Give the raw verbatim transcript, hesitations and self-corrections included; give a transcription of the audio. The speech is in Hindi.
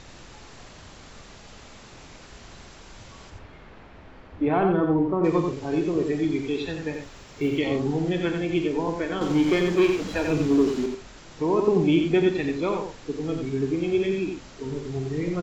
यार मैं बोलता हूँ, देखो तुम्हारी तो वैसे भी वेकेशन है, ठीक है, घूमने फिरने की जगहों पे ना वीकेंड पे सबसे ज्यादा भीड़ होती है, तो तुम वीक डे पे चले जाओ तो तुम्हें भीड़ भी नहीं मिलेगी, तुम्हें घूमने भी